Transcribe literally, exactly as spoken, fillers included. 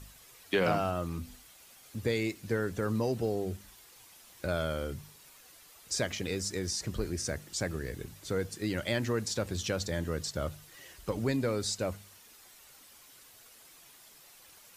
Yeah. Um, they their their mobile uh, section is is completely seg segregated. So it's, you know, Android stuff is just Android stuff, but Windows stuff